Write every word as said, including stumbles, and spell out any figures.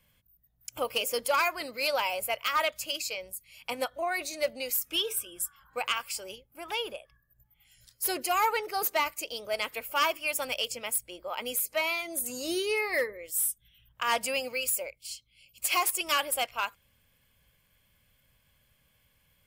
Okay, so Darwin realized that adaptations and the origin of new species were actually related. So Darwin goes back to England after five years on the H M S Beagle, and he spends years uh, doing research, testing out his hypothesis.